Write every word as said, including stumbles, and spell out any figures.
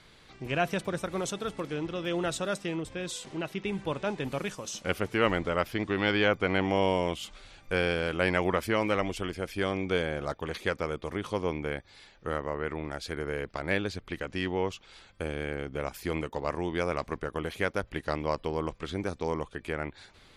Gracias por estar con nosotros, porque dentro de unas horas tienen ustedes una cita importante en Torrijos. Efectivamente, a las cinco y media tenemos eh, la inauguración de la musealización de la Colegiata de Torrijos, donde eh, va a haber una serie de paneles explicativos eh, de la acción de Covarrubias, de la propia Colegiata, explicando a todos los presentes, a todos los que quieran